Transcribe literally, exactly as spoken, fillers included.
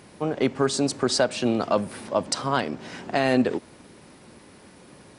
A person's perception of, of time. And